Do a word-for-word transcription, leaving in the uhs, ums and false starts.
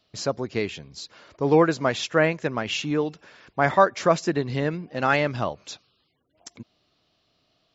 supplications. The Lord is my strength and my shield. My heart trusted in him, and I am helped.